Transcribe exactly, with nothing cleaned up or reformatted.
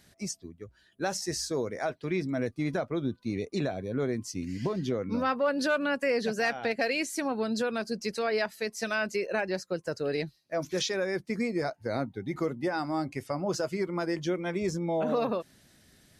In studio l'assessore al turismo e alle attività produttive Ilaria Lorenzini. Buongiorno. Ma buongiorno a te Giuseppe ah. carissimo, buongiorno a tutti i tuoi affezionati radioascoltatori. È un piacere averti qui, tra l'altro ricordiamo anche famosa firma del giornalismo oh.